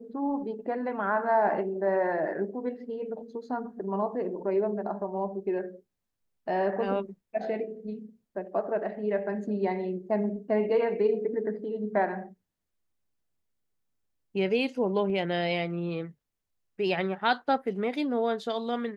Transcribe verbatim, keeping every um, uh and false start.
تو بيتكلم على ال- ركوب الخيل خصوصا في المناطق القريبة من الأهرامات وكده. آه كنت اه بشارك فيه في الفترة الأخيرة، فانتي يعني كان كانت جاية في بالي فكرة الخيل دي فعلا. يا ريت والله. انا يعني يعني حاطه في دماغي ان هو ان شاء الله من